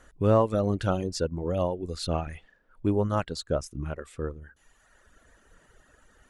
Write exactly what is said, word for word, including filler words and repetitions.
"Well, Valentine," said Morrel with a sigh, "we will not discuss the matter further."